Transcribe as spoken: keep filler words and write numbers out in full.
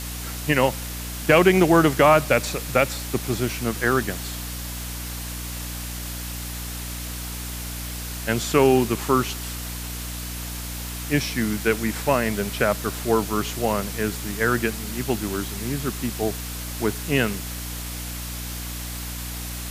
You know, doubting the word of God, that's, that's the position of arrogance. And so the first issue that we find in chapter four, verse one, is the arrogant and evildoers, and these are people within